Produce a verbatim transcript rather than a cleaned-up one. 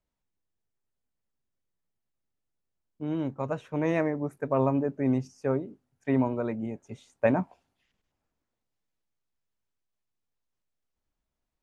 হুম, কথা শুনেই আমি বুঝতে পারলাম যে তুই নিশ্চয়ই শ্রীমঙ্গলে গিয়েছিস, তাই না?